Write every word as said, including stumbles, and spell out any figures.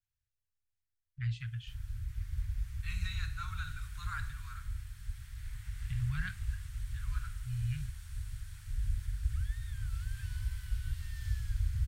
ماشي يا باشا. ايه هي الدولة اللي اخترعت الورق؟ الورق؟ الورق. مم.